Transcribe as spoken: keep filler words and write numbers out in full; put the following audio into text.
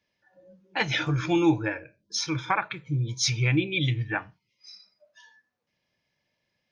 Ad ḥulfun ugar s lefraq i ten-yettganin i lebda.